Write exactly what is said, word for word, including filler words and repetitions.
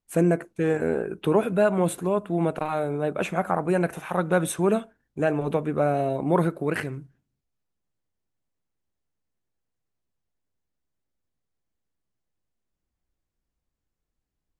فانك ت- تروح بقى مواصلات وما تع... ما يبقاش معاك عربيه انك تتحرك بقى بسهوله. لا، الموضوع بيبقى مرهق ورخم.